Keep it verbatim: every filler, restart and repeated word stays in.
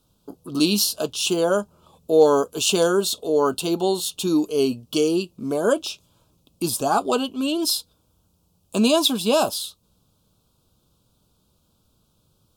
lease a chair or shares or tables to a gay marriage? Is that what it means? And the answer is yes.